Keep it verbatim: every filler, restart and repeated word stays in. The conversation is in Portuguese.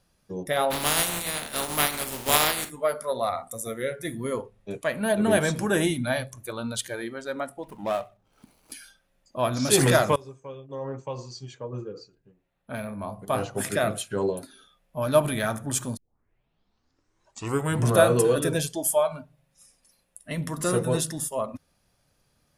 Até a Alemanha, Alemanha, Dubai, Dubai para lá, estás a ver? Digo eu. Bem, não é, não é bem por aí, não é? Porque lá nas Caraíbas é mais para o outro lado. Olha, mas Sim, Ricardo... Mas faz, faz, normalmente fazes assim escalas dessas. É normal. Pá, Ricardo, olha, obrigado pelos conselhos. É muito importante atenderes o telefone. É importante atenderes o telefone.